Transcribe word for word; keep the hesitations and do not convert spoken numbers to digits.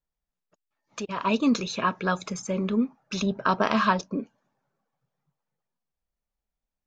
Der eigentliche Ablauf der Sendung blieb aber erhalten.